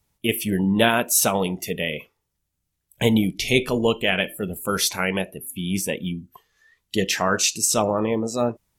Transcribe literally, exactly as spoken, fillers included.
if you're not selling today and you take a look at it for the first time at the fees that you get charged to sell on Amazon,